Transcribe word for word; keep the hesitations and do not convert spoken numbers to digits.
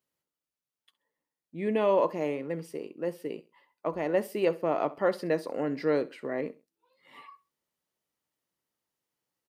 You know, okay, let me see. Let's see. Okay, let's see if a, a person that's on drugs, right?